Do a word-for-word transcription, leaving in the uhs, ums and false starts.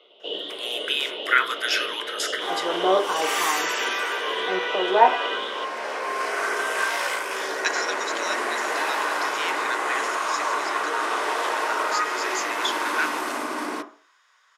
Имеем право даже рот раскрыть. Remote icon and select.